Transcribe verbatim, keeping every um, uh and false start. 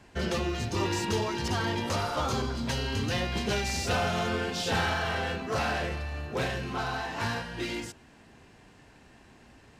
Those books, more time for fun. Let the sun shine bright when my happy